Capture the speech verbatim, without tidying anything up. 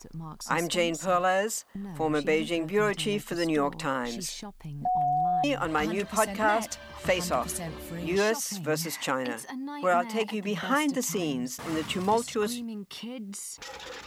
I'm Jane Perlez, former Beijing bureau chief for The New York Times. On my new podcast, Face Off, U S versus China, where I'll take you behind the scenes in the tumultuous